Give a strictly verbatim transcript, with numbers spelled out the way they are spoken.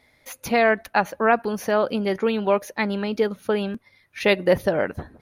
She starred as Rapunzel in the DreamWorks animated film "Shrek the Third".